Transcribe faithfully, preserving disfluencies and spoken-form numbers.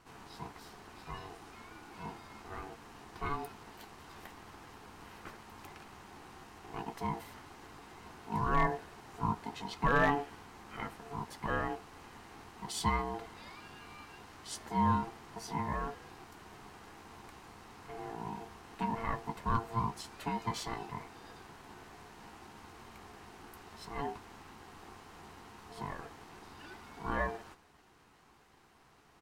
Negative. Zero. Voltage is on. Half a volt on. Ascend. Still zero. And do have the twelve volts to the sender. Send. Zero. Zero.